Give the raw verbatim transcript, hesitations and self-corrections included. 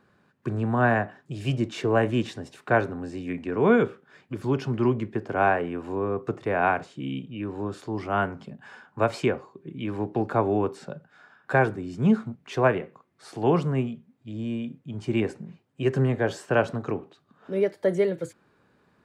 понимая и видя человечность в каждом из ее героев, и в лучшем друге Петра, и в патриархе, и в служанке, во всех, и в полководце. Каждый из них человек, сложный и интересный. И это, мне кажется, страшно круто. Ну, я тут отдельно просто